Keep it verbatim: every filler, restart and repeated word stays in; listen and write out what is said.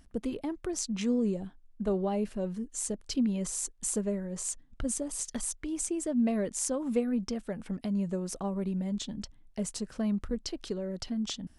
But the Empress Julia, the wife of Septimius Severus, possessed a species of merit so very different from any of those already mentioned as to claim particular attention.